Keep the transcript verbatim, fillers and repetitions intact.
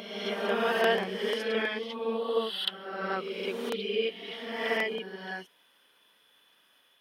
Shyaka Restaurant nk'uko baguteguriye ifitari utazi